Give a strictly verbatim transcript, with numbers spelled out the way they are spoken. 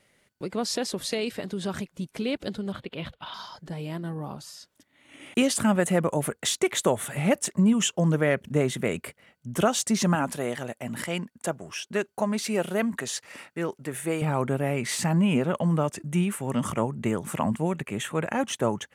Ik was zes of zeven en toen zag ik die clip en toen dacht ik echt, oh, Diana Ross. Eerst gaan we het hebben over stikstof, het nieuwsonderwerp deze week. Drastische maatregelen en geen taboes. De commissie Remkes wil de veehouderij saneren omdat die voor een groot deel verantwoordelijk is voor de uitstoot.